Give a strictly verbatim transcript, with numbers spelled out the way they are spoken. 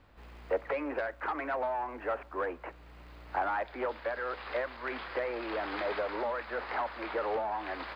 that things are coming along just great. And I feel better every day, and may the Lord just help me get along and